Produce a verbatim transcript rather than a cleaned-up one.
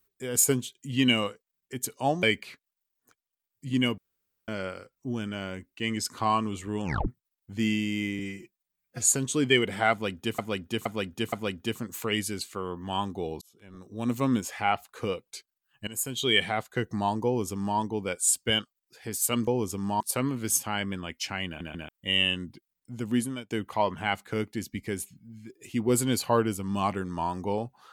essentially, you know, it's almost like, you know, uh, when uh, Genghis Khan was ruling, the essentially they would have like different, like different, like different, like different phrases for Mongols, and one of them is half cooked. And essentially, a half cooked Mongol is a Mongol that spent his some is a Mong- some of his time in like China, and the reason that they would call him half cooked is because th- he wasn't as hard as a modern Mongol,